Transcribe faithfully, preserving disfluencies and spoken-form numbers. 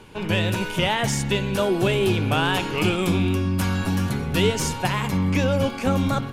Casting away my gloom, this fat girl come up